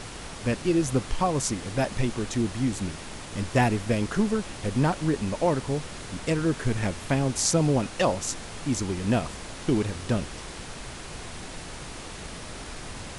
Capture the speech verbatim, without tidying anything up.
that it is the policy of that paper to abuse me, and that if Vancouver had not written the article, the editor could have found someone else easily enough who would have done it.